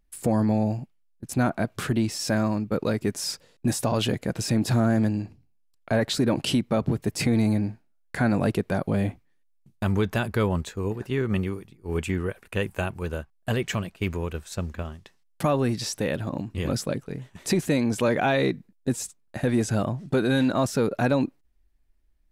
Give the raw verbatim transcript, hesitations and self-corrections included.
formal. It's not a pretty sound, but like it's nostalgic at the same time. And I actually don't keep up with the tuning and kind of like it that way. And would that go on tour with you? I mean, you, or would you replicate that with a electronic keyboard of some kind? Probably just stay at home, yeah. most likely. Two things, like I, it's heavy as hell, but then also I don't,